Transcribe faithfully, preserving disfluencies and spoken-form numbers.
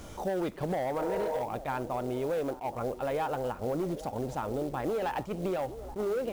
โควิดเขาบอกว่ามันไม่ได้ออกอาการตอนนี้เว้ยมันออกระยะหลังๆวันที่สิบสองถึงสามต้นไปนี่อะไรอาทิตย์เดียว